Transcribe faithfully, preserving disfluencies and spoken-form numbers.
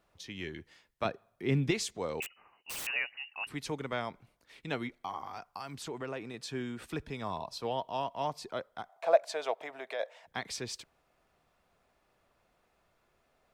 to you. But in this world, if we're talking about, you know, we, uh, I'm sort of relating it to flipping art. So our, our art uh, collectors or people who get access to